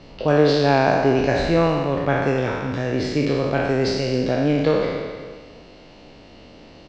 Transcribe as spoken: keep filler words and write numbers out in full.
cuál es la dedicación por parte de la Junta de Distrito, por parte de este ayuntamiento